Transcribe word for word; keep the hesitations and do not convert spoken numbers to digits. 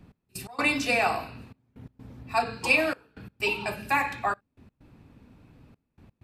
thrown in jail. How dare they affect our